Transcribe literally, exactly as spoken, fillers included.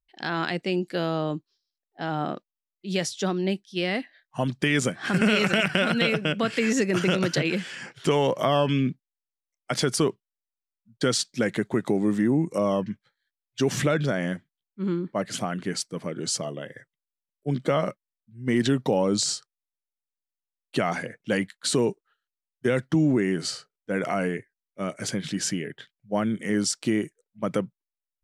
I think yes जो हमने किया है, हम तेज हैं हम तेज हैं हमने बहुत तेजी से गंदगी मचाई है. तो um, अच्छा, so just like a quick overview, um, जो floods आए हैं mm-hmm. पाकिस्तान के इस दफा जो इस साल आए हैं, उनका major cause क्या है? Like, so there are two ways that I uh, essentially see it. One is कि मतलब